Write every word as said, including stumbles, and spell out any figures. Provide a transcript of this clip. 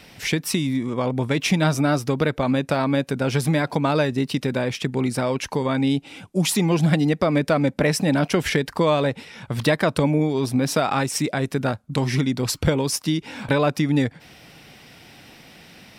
Všetci, alebo väčšina z nás dobre pamätáme, teda, že sme ako malé deti teda ešte boli zaočkovaní. Už si možno ani nepamätáme presne na čo všetko, ale vďaka tomu sme sa aj si aj teda dožili dospelosti relatívne